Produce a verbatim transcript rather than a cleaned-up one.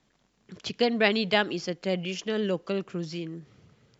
Chicken Briyani Dum is a traditional local cuisine